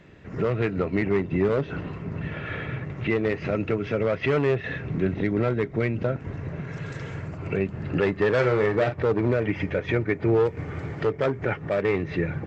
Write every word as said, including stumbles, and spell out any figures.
dos del dos mil veintidós, quienes ante observaciones del Tribunal de Cuentas reiteraron el gasto de una licitación que tuvo total transparencia